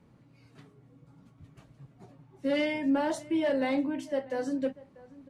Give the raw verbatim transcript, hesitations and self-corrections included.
There must be a language that doesn't depend